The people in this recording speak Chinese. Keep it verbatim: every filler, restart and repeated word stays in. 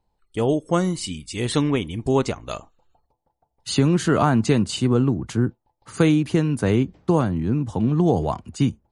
由欢喜杰生为您播讲的刑事案件奇闻录之飞天贼段云鹏落网记